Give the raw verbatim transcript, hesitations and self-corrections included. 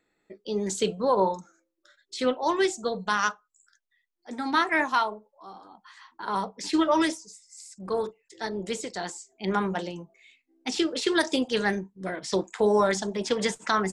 in Cebu, she will always go back, no matter how, uh, uh, she will always go and visit us in Mambaling. And she, she will not think even we're so poor or something. She will just come and